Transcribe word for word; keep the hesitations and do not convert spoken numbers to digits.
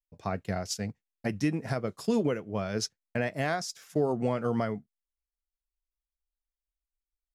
podcasting. I didn't have a clue what it was. And I asked for one, or my